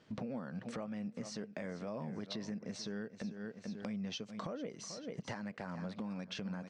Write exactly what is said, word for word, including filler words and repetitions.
born from an Isser Erva, which is an Isser, an, an Oynish of Kores. The Tanna Kamma is going like Shimon